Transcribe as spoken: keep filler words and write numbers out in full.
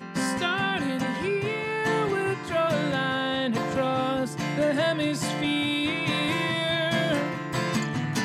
Started here, we'll draw a line across the hemisphere.